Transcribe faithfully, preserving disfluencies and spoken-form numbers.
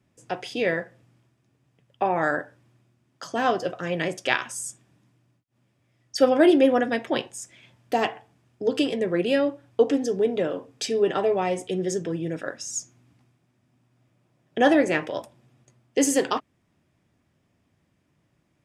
up here are clouds of ionized gas. So I've already made one of my points, that looking in the radio opens a window to an otherwise invisible universe. Another example, this is an